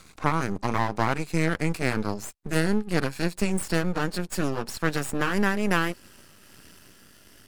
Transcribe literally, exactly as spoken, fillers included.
Prime on all body care and candles. Then get a fifteen stem bunch of tulips for just nine ninety-nine.